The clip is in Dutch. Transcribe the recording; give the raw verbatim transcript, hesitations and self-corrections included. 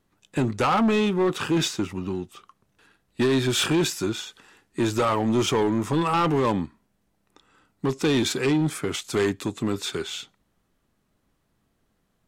En daarmee wordt Christus bedoeld. Jezus Christus is daarom de zoon van Abraham. Mattheüs één vers twee tot en met zes.